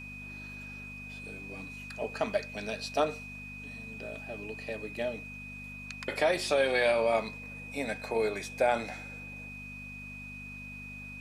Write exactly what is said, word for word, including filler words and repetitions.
So um, I'll come back when that's done and uh, have a look how we're going. Okay, so our um, inner coil is done.